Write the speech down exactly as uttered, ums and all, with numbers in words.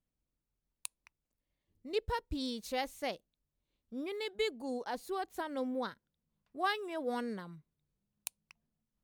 Nnipa pii kyerɛ sɛ nwini bi gu asuotanɔ mu a wɔnnwe wɔn nam.